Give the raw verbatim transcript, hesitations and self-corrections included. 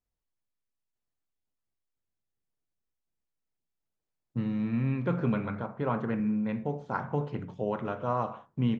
อืมก็คือเหมือนเหมือนกับพี่รอนจะเป็นเน้นพวกศาสตร์พวกเขียนโค้ดแล้วก็มี